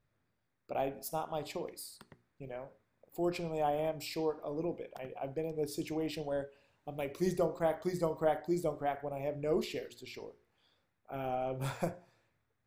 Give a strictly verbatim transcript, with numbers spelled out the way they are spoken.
but I, it's not my choice, you know. Fortunately, I am short a little bit. I, I've been in this situation where I'm like, please don't crack, please don't crack, please don't crack, when I have no shares to short. Um,